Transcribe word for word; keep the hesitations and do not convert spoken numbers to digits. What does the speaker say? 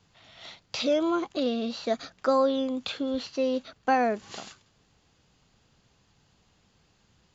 Tim is going to see Bert.